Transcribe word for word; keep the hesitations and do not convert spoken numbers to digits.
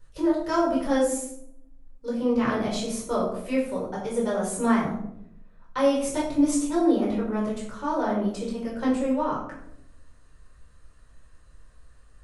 Cannot go because," looking down as she spoke, fearful of Isabella's smile, "I expect Miss Tilney and her brother to call on me to take a country walk."